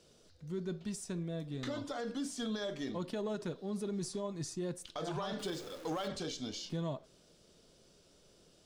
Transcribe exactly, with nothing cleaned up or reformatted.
Würde ein bisschen mehr gehen. Könnte ein bisschen mehr gehen. Okay, Leute, unsere Mission ist jetzt... Also reimtechnisch. Genau.